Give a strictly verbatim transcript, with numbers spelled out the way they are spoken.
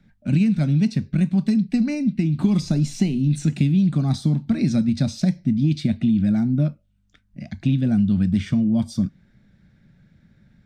Rientrano invece prepotentemente in corsa i Saints, che vincono a sorpresa diciassette dieci a Cleveland, a Cleveland dove Deshaun Watson